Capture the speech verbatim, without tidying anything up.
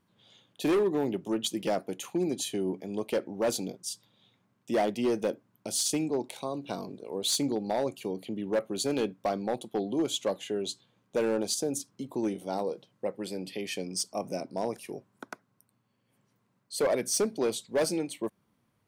Today we're going to bridge the gap between the two and look at resonance, the idea that a single compound or a single molecule can be represented by multiple Lewis structures that are in a sense equally valid representations of that molecule. So at its simplest, resonance refers